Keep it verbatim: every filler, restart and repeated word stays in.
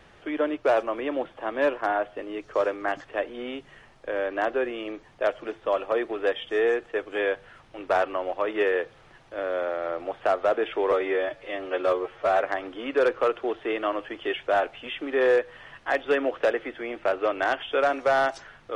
تو ایران یک برنامه مستمر هست، یعنی یک کار مقطعی نداریم. در طول سالهای گذشته طبق اون برنامه‌های مصوب شورای انقلاب فرهنگی داره کار توسعه نانو توی کشور پیش میره. اجزای مختلفی توی این فضا نقش دارن و